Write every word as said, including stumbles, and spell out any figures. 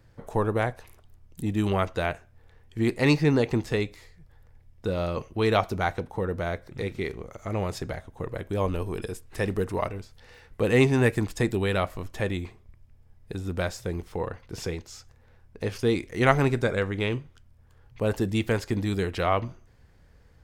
quarterback, you do want that. If you get anything that can take the weight off the backup quarterback, aka, I don't want to say backup quarterback, we all know who it is, Teddy Bridgewater's, but anything that can take the weight off of Teddy is the best thing for the Saints. If they, you're not going to get that every game, but if the defense can do their job,